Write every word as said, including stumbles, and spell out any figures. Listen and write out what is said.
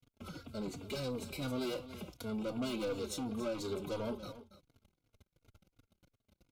and it's Gales Cavalier and Lamego, the two grades that have gone on.